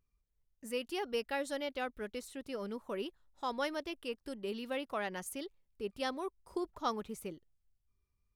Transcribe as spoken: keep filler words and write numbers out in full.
যেতিয়া বেকাৰজনে তেওঁৰ প্ৰতিশ্ৰুতি অনুসৰি সময়মতে কে'কটো ডেলিভাৰী কৰা নাছিল তেতিয়া মোৰ খুব খং উঠিছিল।